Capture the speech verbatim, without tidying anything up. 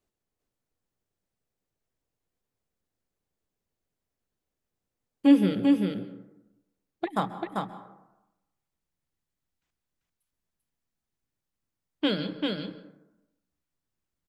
Uhum, uhum. हाँ हाँ। हम्म हम्म।